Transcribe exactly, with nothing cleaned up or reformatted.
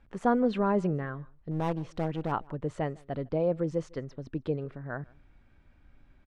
The sun was rising now, and Maggie started up with the sense that a day of resistance was beginning for her.